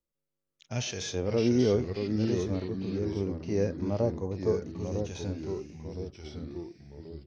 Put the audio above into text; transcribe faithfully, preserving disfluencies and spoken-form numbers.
Ashe severo bideoi, berriz margotu beharko dukie marrak hobeto ikus daitezen.